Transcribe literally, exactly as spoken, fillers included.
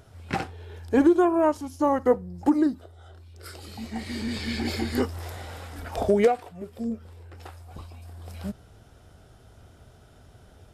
Иди давай, оставь это, блин. Хуяк, муку.